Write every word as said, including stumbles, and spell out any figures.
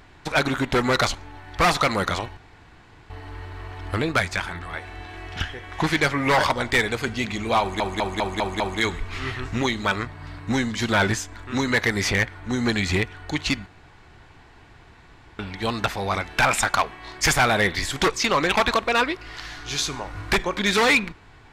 agriculteur mooy kaso place kan mooy kaso nañ bàyyi caaxaan bi waaye ku fi def loo xamante ne dafa jéggi lu waaw waaw réew mi muy man muy journaliste muy mécanicien muy menuisier ku ci yoon dafa war a dal sa kaw c'est ça la réalité surtout sinon nañ xotti code pénal bi justement tëj prison yi